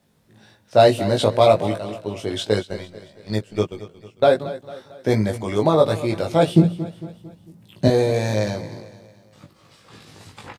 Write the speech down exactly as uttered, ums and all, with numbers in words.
Θα έχει μέσα πάρα πολύ καλούς ποδοσφαιριστές. Είναι υψηλότερο του Brighton. Δεν είναι εύκολη ομάδα, ταχύτητα θα έχει. Ε,